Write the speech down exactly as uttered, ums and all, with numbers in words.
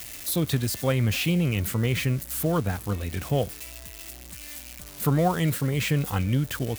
so to display machining information for that related hole. For more information on new tool